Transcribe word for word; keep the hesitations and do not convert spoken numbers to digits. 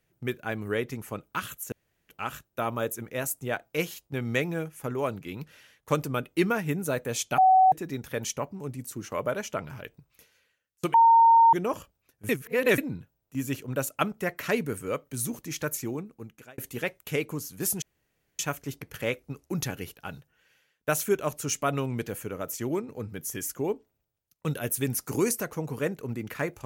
mit einem Rating von achtzehn Komma acht damals im ersten Jahr echt eine Menge verloren ging, konnte man immerhin seit der Staffel den Trend stoppen und die Zuschauer bei der Stange halten. Zum noch, wer Finn, die sich um das Amt der Kai bewirbt, besucht die Station und greift direkt Keikos wissenschaftlich geprägten Unterricht an. Das führt auch zu Spannungen mit der Föderation und mit Sisko. Und als Vince größter Konkurrent um den Kai-Posten